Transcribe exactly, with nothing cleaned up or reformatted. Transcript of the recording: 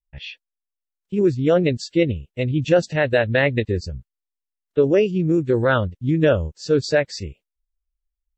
He was young and skinny, and he just had that magnetism. The way he moved around, you know, so sexy.